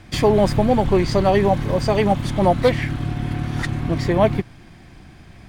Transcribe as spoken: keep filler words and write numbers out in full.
Chaud en ce moment, donc ça arrive en, ça arrive en plus qu'on en pêche. Donc c'est vrai que